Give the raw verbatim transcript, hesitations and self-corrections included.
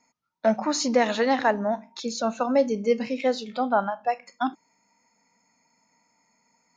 On considère généralement qu'ils sont formés des débris résultant d'un impact important.